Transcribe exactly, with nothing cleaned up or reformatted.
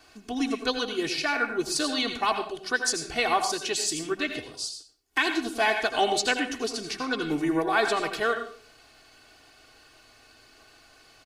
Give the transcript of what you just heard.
Believability is shattered with silly, improbable tricks and payoffs that just seem ridiculous. Add to the fact that almost every twist and turn in the movie relies on a character